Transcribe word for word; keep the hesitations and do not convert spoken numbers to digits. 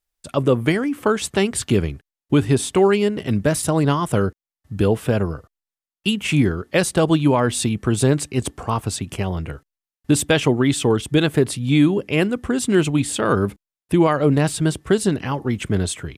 of the very first Thanksgiving with historian and best-selling author Bill Federer. Each year, S W R C presents its Prophecy Calendar. This special resource benefits you and the prisoners we serve through our Onesimus Prison Outreach Ministry.